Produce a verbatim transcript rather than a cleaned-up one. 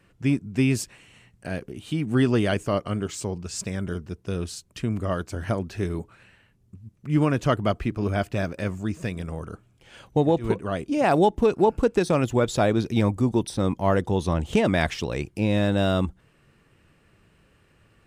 The, these, uh, he really, I thought, undersold the standard that those tomb guards are held to. You want to talk about people who have to have everything in order. Well, we'll put, right. Yeah, we'll put we'll put this on his website. It was, you know, Googled some articles on him actually, and um,